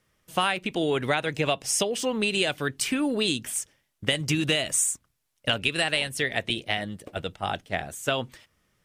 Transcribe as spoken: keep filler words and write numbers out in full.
Five people would rather give up social media for two weeks than do this. And I'll give you that answer at the end of the podcast. So